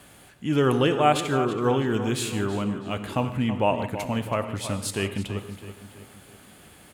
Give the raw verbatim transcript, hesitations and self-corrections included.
either late last year or earlier this year when a company bought like a twenty-five percent stake into the